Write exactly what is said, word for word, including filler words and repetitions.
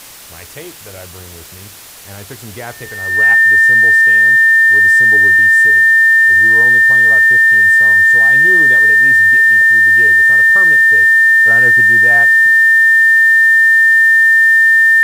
my tape that I bring with me, and I took some gaff tape and I wrapped the cymbal stand where the cymbal would be sitting. Because we were only playing about fifteen songs, so I knew that would at least get me through the gig. It's not a permanent fix, but I know I could do that.